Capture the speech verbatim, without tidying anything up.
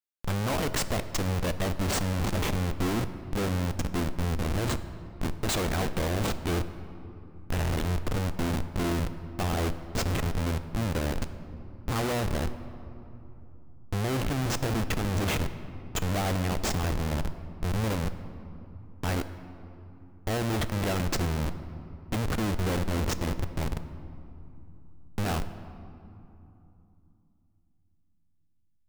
I'm not expecting that every single session you do will need to be indoors, sorry, outdoors, if uh, you currently do five sessions indoors. However, making a steady transition to riding outside more, more, I almost can guarantee improve road race day performance. Now,